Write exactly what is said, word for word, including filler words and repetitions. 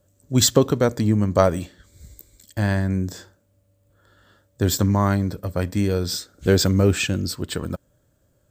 We spoke about the human body, and there's the mind of ideas, there's emotions, which are in the